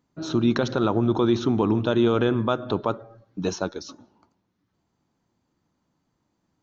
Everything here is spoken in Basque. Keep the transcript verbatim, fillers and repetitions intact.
Zuri ikasten lagunduko dizun boluntarioren bat topa dezakezu.